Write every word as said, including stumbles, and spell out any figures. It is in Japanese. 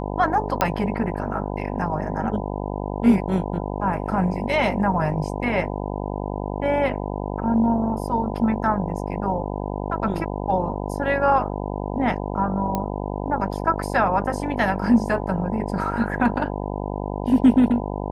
まあ、なんとか行ける距離かなっていう、名古屋なら。っていう、うんうんうん、はい、感じで、名古屋にして、で、あの、そう決めたんですけど、なんか結構、それが、ね、あの、なんか企画者は私みたいな感じだったので、ちょっとなんか